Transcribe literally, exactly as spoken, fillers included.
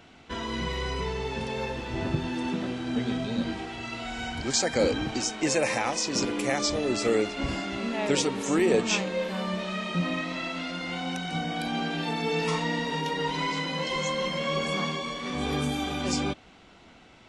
Bring it in. Looks like a, is, is it a house? Is it a castle? Is there a, no, there's a bridge. Like,